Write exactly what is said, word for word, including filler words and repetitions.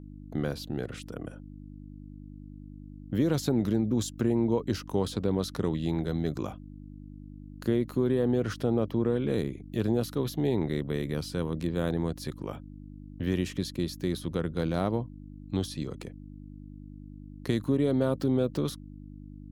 mes mirštame. Vyras ant grindų springo, iškosėdamas kraujingą miglą. Kai kurie miršta natūraliai ir neskausmingai baigia savo gyvenimo ciklą. Vyriškis keistai sugargaliavo, nusijuokė. Kai kurie metų metus